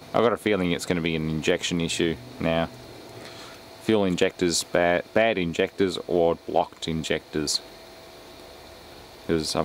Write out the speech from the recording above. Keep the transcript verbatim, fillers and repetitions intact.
I've got a feeling it's going to be an injection issue now. Fuel injectors, bad, bad injectors or blocked injectors. Because